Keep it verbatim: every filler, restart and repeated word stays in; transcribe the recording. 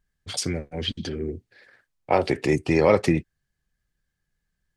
forcément envie de, ah, t'es, t'es, t'es- voilà, t'es,